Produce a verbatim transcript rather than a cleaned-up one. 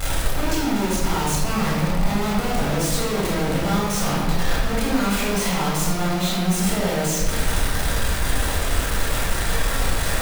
Twenty minutes past one, and my brother was still living at the outside, looking after his house and managing his affairs.